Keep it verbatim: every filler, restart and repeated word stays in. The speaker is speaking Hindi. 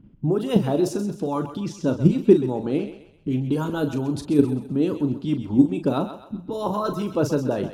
मुझे हैरिसन फोर्ड की सभी फिल्मों में इंडियाना जोन्स के रूप में उनकी भूमिका बहुत ही पसंद आई।